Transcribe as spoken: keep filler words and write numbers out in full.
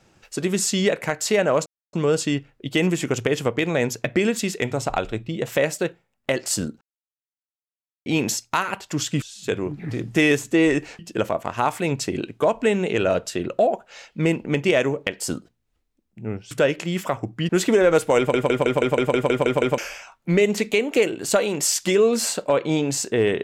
Så det vil sige, at karaktererne er også en måde at sige, igen hvis vi går tilbage til Forbidden Lands, abilities ændrer sig aldrig, de er faste altid. Ens art, du skifter du, det, det, det, eller fra, fra halfling til goblin eller til ork, men, men det er du altid. Nu er ikke lige fra hobbit. Nu skal vi lade være med at spoil, spoil, spoil, spoil, spoil, spoil, spoil, spoil, spoil. Men til gengæld, så ens skills og ens øh,